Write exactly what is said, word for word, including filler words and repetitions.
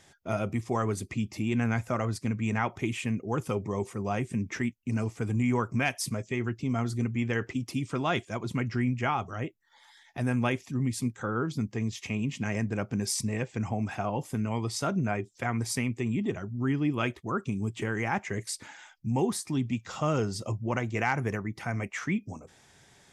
uh, before I was a P T. And then I thought I was going to be an outpatient ortho bro for life and treat, you know, for the New York Mets, my favorite team. I was going to be their P T for life. That was my dream job, right? And then life threw me some curves and things changed. And I ended up in a S N F and home health. And all of a sudden I found the same thing you did. I really liked working with geriatrics, mostly because of what I get out of it every time I treat one of them.